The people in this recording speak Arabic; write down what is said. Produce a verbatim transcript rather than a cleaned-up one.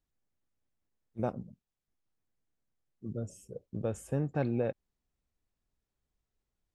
لا، بس بس انت اللي